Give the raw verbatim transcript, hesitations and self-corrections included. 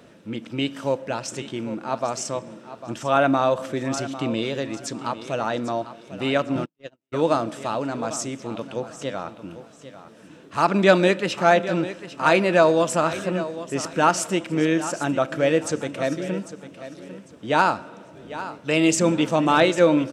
mit Mikroplastik im Abwasser und vor allem auch füllen sich die Meere, die zum Abfalleimer werden und deren Flora und Fauna massiv unter Druck geraten. Haben wir Möglichkeiten, eine der Ursachen des Plastikmülls an der Quelle zu bekämpfen? Ja, wenn es um die Vermeidung